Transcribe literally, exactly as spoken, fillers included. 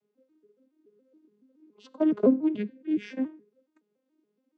Сколько будет еще?